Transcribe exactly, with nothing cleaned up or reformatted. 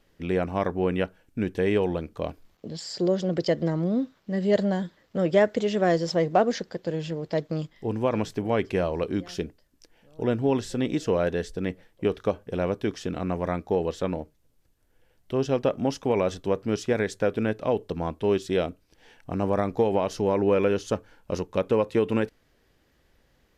Liian harvoin ja nyt ei ollenkaan. Сложно быть одному, наверное. Но я переживаю за своих бабушек, которые живут одни. On varmasti vaikeaa olla yksin. Olen huolissani isoäideistäni, jotka elävät yksin, Anna Varankova sanoo. Toisaalta moskovalaiset ovat myös järjestäytyneet auttamaan toisiaan. Anna Varankova asuu alueella, jossa asukkaat ovat joutuneet